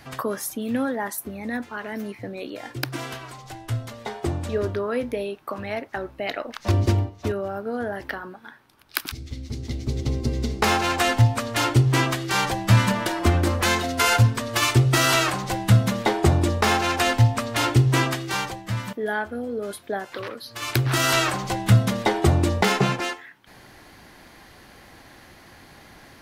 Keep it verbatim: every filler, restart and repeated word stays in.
Cocino la cena para mi familia. Yo doy de comer al perro. Yo hago la cama. Lavo los platos.